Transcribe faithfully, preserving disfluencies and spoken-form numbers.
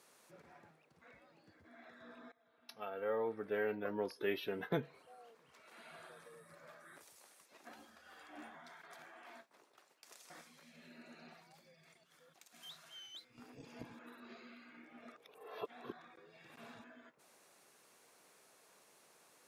Uh, they're over there in the Emerald Station.